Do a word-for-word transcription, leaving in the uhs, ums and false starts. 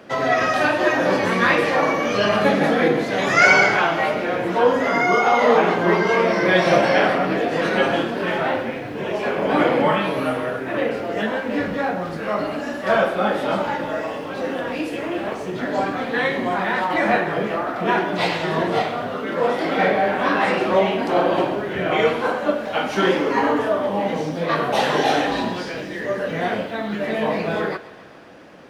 Yeah, it's nice, huh? I'm sure you would.